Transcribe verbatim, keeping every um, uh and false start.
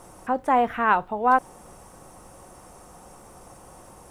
เข้าใจค่ะเพราะว่า